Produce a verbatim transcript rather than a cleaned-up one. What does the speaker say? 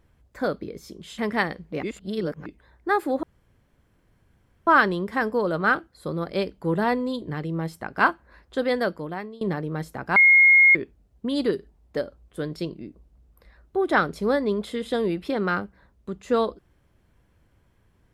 特别形式。看看两一了，那幅画您看过了吗？その絵ご覧になりましたか？这边的ご覧になりましたか是見る的尊敬语。部长，请问您吃生鱼片吗？部長、